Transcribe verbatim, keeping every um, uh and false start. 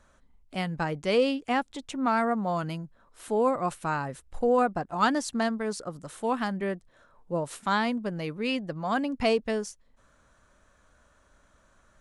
And by day after tomorrow morning, four or five poor but honest members of the four hundred will find when they read the morning papers